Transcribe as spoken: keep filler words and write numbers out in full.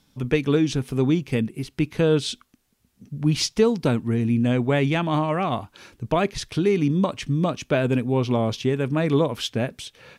the big loser for the weekend is because we still don't really know where Yamaha are. The bike is clearly much, much better than it was last year. They've made a lot of steps.